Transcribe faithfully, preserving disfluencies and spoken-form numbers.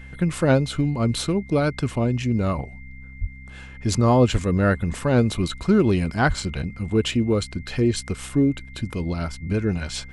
American friends whom I'm so glad to find you know. His knowledge of American friends was clearly an accident of which he was to taste the fruit to the last bitterness.